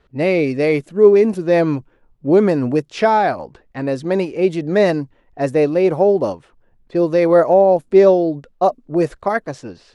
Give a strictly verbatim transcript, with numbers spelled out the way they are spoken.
Nay, they threw into them women with child, and as many aged men as they laid hold of, till they were all filled up with carcasses.